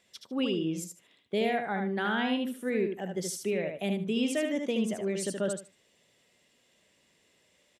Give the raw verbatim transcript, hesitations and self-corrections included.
squeeze, there are nine fruit of the Spirit. And these are the things that we're supposed to